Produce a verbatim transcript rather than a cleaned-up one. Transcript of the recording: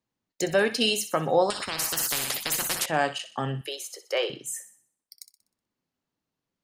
Devotees from all across the state visit the church on feast days.